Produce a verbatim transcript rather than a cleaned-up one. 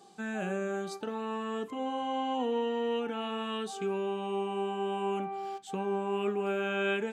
nuestra adoración. Solo eres